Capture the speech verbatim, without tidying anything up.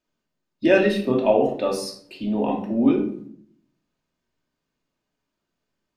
Jährlich wird auch das "Kino am Pool.